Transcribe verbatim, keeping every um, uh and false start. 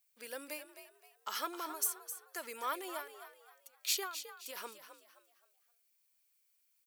विलम्बे अहं मम समस्त विमानयानं त्यक्ष्याम्यहम्।